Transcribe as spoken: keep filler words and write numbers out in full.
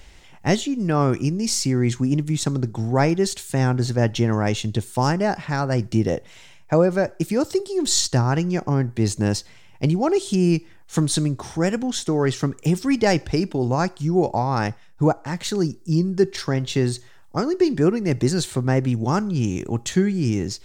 As you know, in this series, we interview some of the greatest founders of our generation to find out how they did it. However, if you're thinking of starting your own business and you want to hear from some incredible stories from everyday people like you or I who are actually in the trenches, only been building their business for maybe one year or two years,